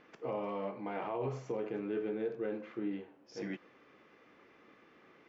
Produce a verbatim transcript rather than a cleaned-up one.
Uh, my house, so I can live in it rent free. Siri.